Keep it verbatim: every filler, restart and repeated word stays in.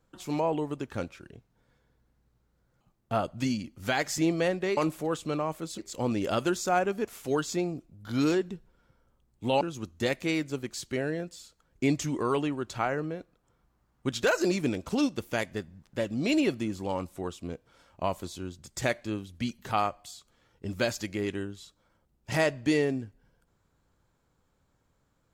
from all over the country. Uh, the vaccine mandate, enforcement officers on the other side of it, forcing good lawyers with decades of experience into early retirement, which doesn't even include the fact that, that many of these law enforcement officers, detectives, beat cops, investigators, had been